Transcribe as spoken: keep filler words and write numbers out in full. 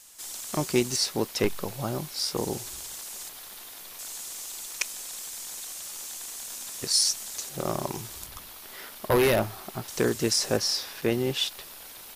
Okay, this will take a while, so just um, oh yeah, after this has finished,